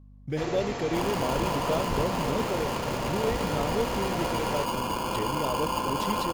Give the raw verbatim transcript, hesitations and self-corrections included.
મહેરબાની કરીને મારી દુકાન બંધ ન કરો. હું એક નાનો ફૂલ વિક્રેતા છું, જેની આવક ઓછી છે.